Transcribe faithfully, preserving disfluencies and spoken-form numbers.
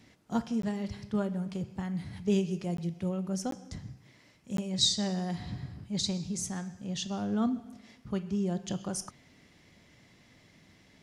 akivel tulajdonképpen végig együtt dolgozott, és, és én hiszem és vallom, hogy díjat csak az